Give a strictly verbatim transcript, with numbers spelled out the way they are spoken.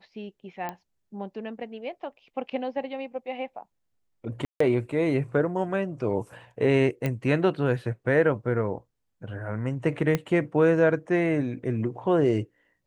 sí, quizás monte un emprendimiento. ¿Por qué no ser yo mi propia jefa? Ok, ok, espera un momento. Eh, entiendo tu desespero, pero ¿realmente crees que puedes darte el, el lujo de,